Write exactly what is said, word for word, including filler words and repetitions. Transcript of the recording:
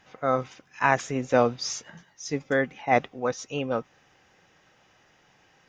of Azizov's severed head was Emil.